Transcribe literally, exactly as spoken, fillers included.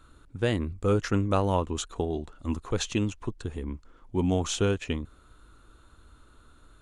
Then Bertrand Ballard was called, and the questions put to him were more searching.